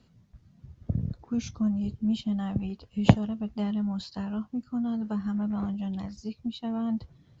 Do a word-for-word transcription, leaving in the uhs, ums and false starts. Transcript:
گوش کنید، میشنوید. اشاره به در مستراح میکند و همه به آنجا نزدیک میشوند.